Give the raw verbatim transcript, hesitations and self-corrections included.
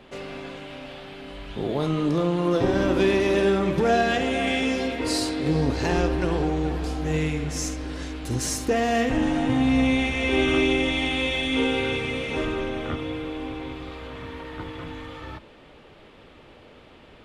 When the levee breaks, you'll have no place to stay.